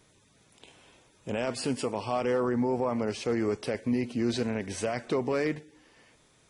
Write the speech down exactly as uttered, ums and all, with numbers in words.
In absence of a hot air removal, I'm going to show you a technique using an X-Acto blade.